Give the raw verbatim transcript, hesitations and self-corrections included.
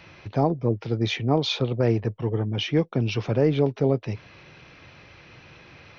Capital del tradicional servei de programació que ens ofereix el teletext.